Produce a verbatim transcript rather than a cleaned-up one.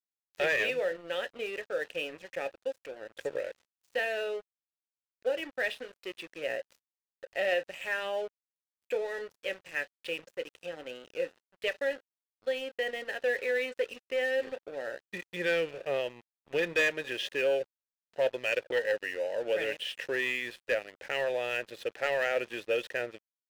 I am. You are not new to hurricanes or tropical storms. Correct. So, what impressions did you get of how storms impact James City County? Is it differently than in other areas that you've been, or? You know, um, wind damage is still problematic wherever you are, whether right. it's trees, downing power lines, and so power outages, those kinds of